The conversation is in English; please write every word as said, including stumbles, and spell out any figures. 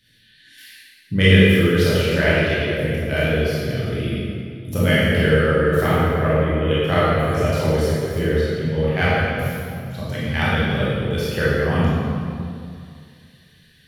made it through such a tragedy. I think that that is, you know, the the thing I think your your founder would probably be really proud of, because that's always like the fears, like, you know, what would happen if something happened, like, would this carry on?